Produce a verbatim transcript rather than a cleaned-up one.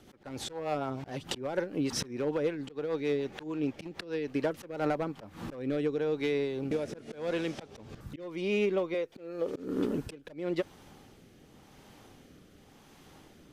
Alcanzó a, a esquivar y se tiró para él. Yo creo que tuvo el instinto de tirarse para la pampa. Y no, yo creo que iba a ser peor el impacto. Yo vi lo que, lo, que el camión ya...